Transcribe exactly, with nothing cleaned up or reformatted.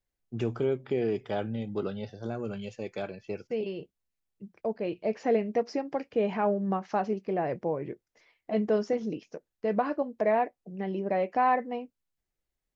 Yo creo que de carne boloñesa, esa es la boloñesa de carne, ¿cierto? Sí, ok, excelente opción porque es aún más fácil que la de pollo. Entonces, listo. Te vas a comprar una libra de carne,